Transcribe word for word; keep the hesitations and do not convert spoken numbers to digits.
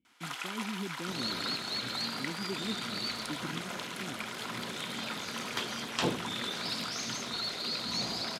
And why he had done it, and if he was with her, he could not tell.